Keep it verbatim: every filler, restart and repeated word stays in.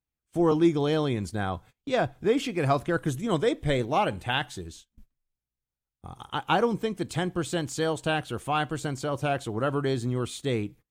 for illegal aliens now. Yeah, they should get health care because, you know, they pay a lot in taxes. Uh, I, I don't think the ten percent sales tax or five percent sales tax or whatever it is in your state